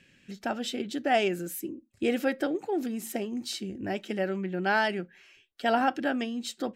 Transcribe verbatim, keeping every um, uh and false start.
Ele tava cheio de ideias, assim. E ele foi tão convincente, né, que ele era um milionário, que ela rapidamente topou